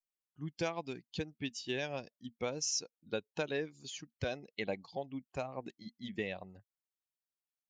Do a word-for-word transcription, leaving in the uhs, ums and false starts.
L'outarde canepetière y passe, la talève sultane et la grande outarde y hivernent.